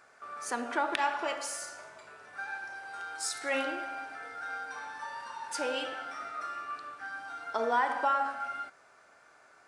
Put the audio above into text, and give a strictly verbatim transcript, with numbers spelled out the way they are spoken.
some crocodile clips, spring, tape, a light bulb,